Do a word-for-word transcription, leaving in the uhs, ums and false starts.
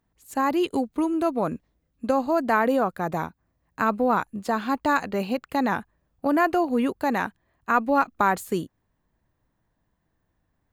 ᱥᱟᱹᱨᱤ ᱩᱯᱨᱩᱢ ᱫᱚᱵᱚᱱ ᱫᱚᱦᱚ ᱫᱟᱲᱮ ᱟᱠᱟᱫᱟ᱾ ᱟᱵᱚᱣᱟᱜ ᱡᱟᱦᱟᱸᱴᱟᱜ ᱨᱮᱦᱮᱫ ᱠᱟᱱᱟ, ᱚᱱᱟ ᱫᱚ ᱦᱩᱭᱩᱜ ᱠᱟᱱᱟ ᱟᱵᱚᱣᱟᱜ ᱯᱟᱹᱨᱥᱤ᱾